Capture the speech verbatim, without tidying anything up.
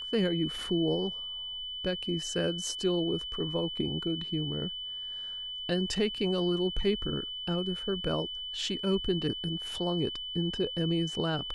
"There, you fool," Becky said, still with provoking good humor. And taking a little paper out of her belt, she opened it and flung it into Emmy's lap.